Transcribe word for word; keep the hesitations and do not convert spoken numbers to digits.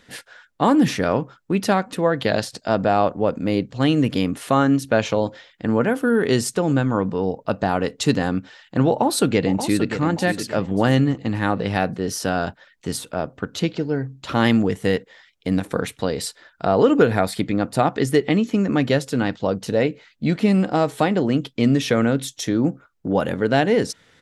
On the show, we talk to our guest about what made playing the game fun, special, and whatever is still memorable about it to them. And we'll also get we'll into also the get context into the of when and how they had this uh, this uh, particular time with it in the first place. Uh, a little bit of housekeeping up top is that anything that my guest and I plug today, you can uh, find a link in the show notes to whatever that is.